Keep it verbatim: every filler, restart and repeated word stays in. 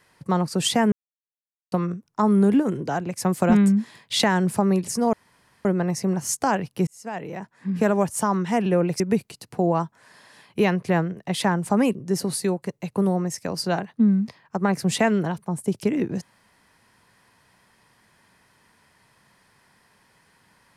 Man också känner dem annorlunda. Liksom för mm. att kärnfamiljsnormen är så himla stark i Sverige. Mm. Hela vårt samhälle är liksom byggt på egentligen är kärnfamilj. Det socioekonomiska och sådär. Mm. Att man liksom känner att man sticker ut.